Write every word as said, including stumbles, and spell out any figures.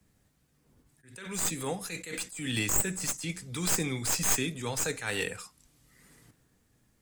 Le tableau suivant récapitule les statistiques d'Ousseynou Cissé durant sa carrière.